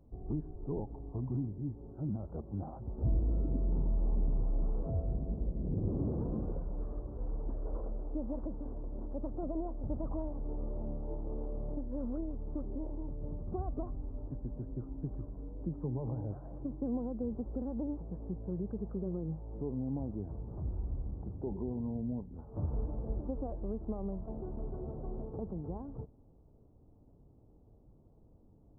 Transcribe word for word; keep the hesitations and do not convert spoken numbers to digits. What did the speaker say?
Свисток погрузится надо в нас. Не зеркальце, это что за место такое? Живые ступени. Папа! Тихо, тихо, тихо. Ты что, малая? Совсем молодой, без бороды. Что это, Вика, заколдовали? Черная магия. Что головного мозга. Это вы с мамой. Это я.